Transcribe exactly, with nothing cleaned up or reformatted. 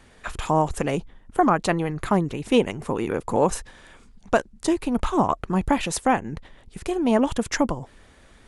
laughed heartily, from our genuine kindly feeling for you, of course. But joking apart, my precious friend, you've given me a lot of trouble.